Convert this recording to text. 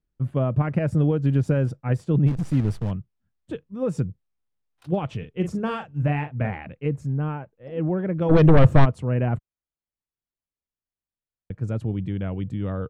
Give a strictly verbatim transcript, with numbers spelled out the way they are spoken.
uh, Podcast in the Woods who just says, I still need to see this one. Just, listen, watch it. It's not that bad. It's not. We're going to go into our thoughts right after, because that's what we do now. We do our